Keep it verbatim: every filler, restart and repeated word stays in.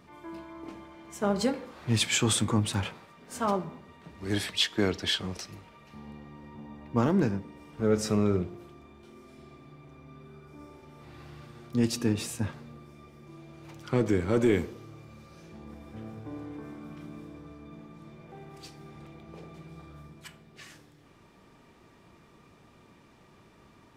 Savcım. Geçmiş olsun komiser. Sağ olun. Bu herif mi çıkıyor taşın altından? Bana mı dedin? Evet, sana dedim. Geç değişse. Hadi, hadi.